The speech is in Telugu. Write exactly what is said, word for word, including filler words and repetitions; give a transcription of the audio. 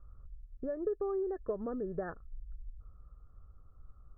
ఎండిపోయిన కొమ్మ మీద